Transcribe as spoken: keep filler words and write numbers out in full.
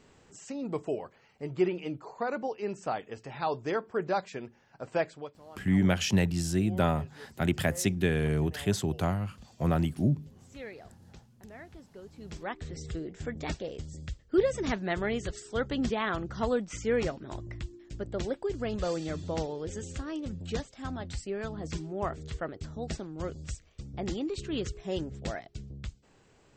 seen before and getting incredible insight as to how their production affects what's on. Plus marginalisé dans, dans les pratiques de autrice-auteur, on en est où? Cereal, America's go-to breakfast food for decades. Who doesn't have memories of slurping down colored cereal milk? But the liquid rainbow in your bowl is a sign of just how much cereal has morphed from its wholesome roots, and the industry is paying for it.